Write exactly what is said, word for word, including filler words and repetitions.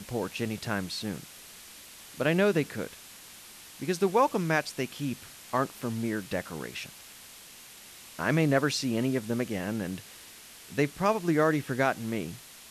porch anytime soon. But I know they could, because the welcome mats they keep aren't for mere decoration. I may never see any of them again, and they've probably already forgotten me,